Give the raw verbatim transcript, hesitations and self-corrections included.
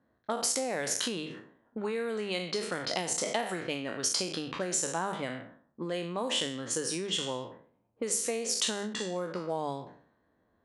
Upstairs, Keith, wearily indifferent as to everything that was taking place about him, lay motionless as usual, his face turned toward the wall.